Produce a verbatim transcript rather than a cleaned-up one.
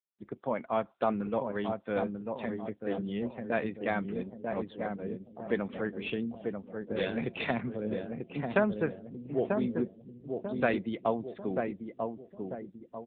Good point. I've done the lottery I've for done the lottery ten, fifteen years. That is gambling. That is gambling. I've been on fruit machines. Been on fruit machines. Yeah. Gambling. Yeah. In terms of what we would what say the old school, say the old school.